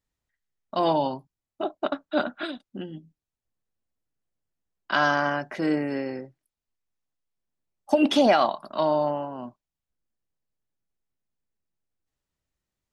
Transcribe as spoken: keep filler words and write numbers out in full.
어, 음. 아, 그, 홈케어, 어,